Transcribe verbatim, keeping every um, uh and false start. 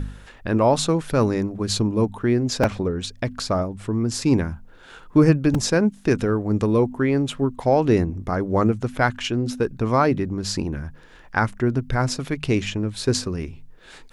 and also fell in with some Locrian settlers exiled from Messina, who had been sent thither when the Locrians were called in by one of the factions that divided Messina after the pacification of Sicily,